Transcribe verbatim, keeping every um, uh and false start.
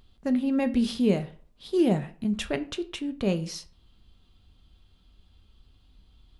then he may be here, here in twenty-two days.